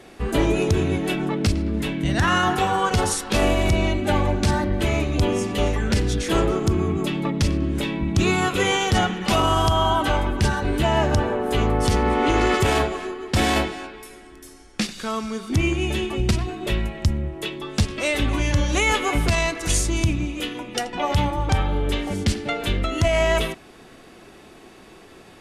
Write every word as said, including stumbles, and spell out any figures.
And I wanna spend all my days here, it's true, giving up all of my love into you. Come with me, and we'll live a fantasy that was